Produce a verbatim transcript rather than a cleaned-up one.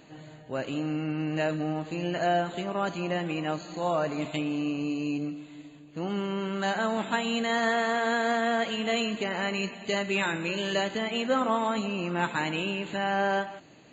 وإنه في الآخرة لمن الصالحين ثم أوحينا إليك أن اتبع ملة إبراهيم حنيفا